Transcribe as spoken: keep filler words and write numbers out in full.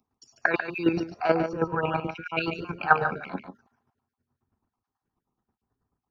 are used as a way of hiding elegance.